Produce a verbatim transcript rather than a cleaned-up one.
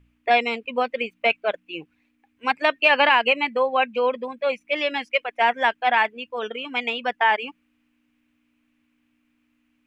है, मैं उनकी बहुत रिस्पेक्ट करती हूँ। मतलब कि अगर आगे मैं दो वर्ड जोड़ दूँ तो इसके लिए मैं उसके पचास लाख का राज नहीं खोल रही हूँ, मैं नहीं बता रही हूँ।